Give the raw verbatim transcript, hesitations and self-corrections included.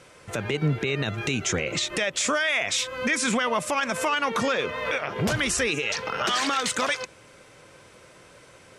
Forbidden bin of D-trash. The trash! This is where we'll find the final clue. Ugh, let me see here. Almost got it.